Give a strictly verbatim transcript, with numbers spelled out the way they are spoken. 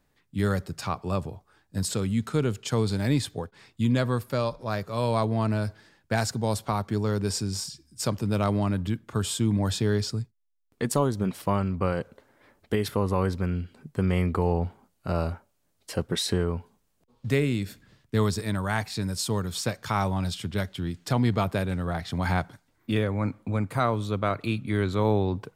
you're at the top level. And so you could have chosen any sport. You never felt like, oh, I want to, basketball's popular, this is something that I want to do, pursue more seriously? It's always been fun, but baseball has always been the main goal uh, to pursue. Dave, there was an interaction that sort of set Kyle on his trajectory. Tell me about that interaction. What happened? Yeah, when, when Kyle was about eight years old,